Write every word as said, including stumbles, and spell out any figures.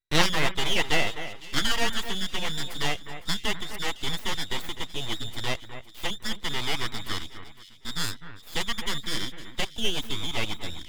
ఆయన ఆ తరువాత బలిరాజ సంగీతం అందించిన సీతాకృష్ణ తొలిసారి దర్శకత్వం వహించిన సంకీర్తనలో నటించారు. ఇది సగటు కంటే తక్కువ వసూళ్లు రాబట్టింది.